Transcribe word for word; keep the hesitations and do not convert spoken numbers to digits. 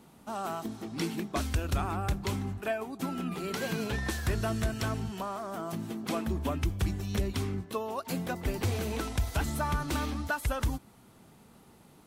මිහි බතරාගොත් රැවුදුම් හෙලේ දෙදන්න නම්මා වඳු වඳු පිදිය යුත්තෝ එක පෙරේ රසානන් දසරු